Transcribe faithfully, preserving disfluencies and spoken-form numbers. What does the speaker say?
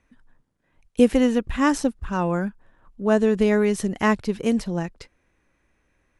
If it is a passive power, whether there is an active intellect,